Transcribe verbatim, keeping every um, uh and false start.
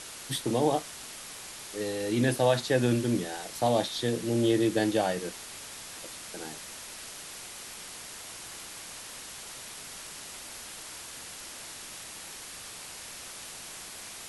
ama e, yine savaşçıya döndüm ya. Savaşçının yeri bence ayrı. Gerçekten ayrı.